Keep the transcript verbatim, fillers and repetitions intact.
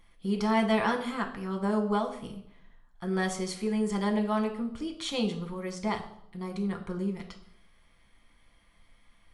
He died there unhappy, although wealthy, unless his feelings had undergone a complete change before his death, and I do not believe it.